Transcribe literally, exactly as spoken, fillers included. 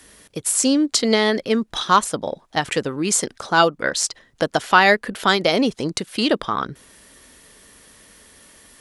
It seemed to Nan impossible, after the recent cloudburst, that the fire could find anything to feed upon.